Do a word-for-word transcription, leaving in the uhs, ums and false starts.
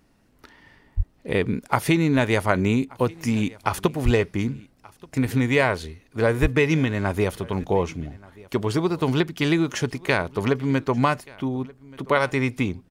ε, αφήνει να διαφανεί ότι αυτό που βλέπει την ευνηδιάζει. Δηλαδή δεν περίμενε να δει αυτόν τον κόσμο. Και οπωσδήποτε τον βλέπει και λίγο εξωτικά. Το βλέπει με το μάτι του, του παρατηρητή.